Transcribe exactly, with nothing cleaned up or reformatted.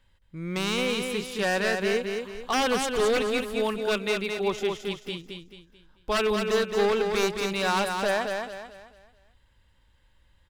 में इस शैह्रै दे हर स्टोर गी फोन करने दी कोशश कीती, पर उं'दे कोल बेचने आस्तै